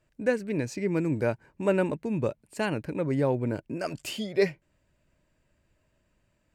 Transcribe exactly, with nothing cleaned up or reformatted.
ꯗꯁꯠꯕꯤꯟ ꯑꯁꯤꯒꯤ ꯃꯅꯨꯡꯗ ꯃꯅꯝ ꯑꯄꯨꯝꯕ ꯆꯥꯅ-ꯊꯛꯅꯕ ꯌꯥꯎꯕꯅ ꯅꯝꯊꯤꯔꯦ꯫